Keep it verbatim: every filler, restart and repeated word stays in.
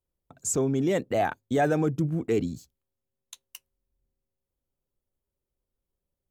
sau miliyan ɗaya ya zama dubu ɗari.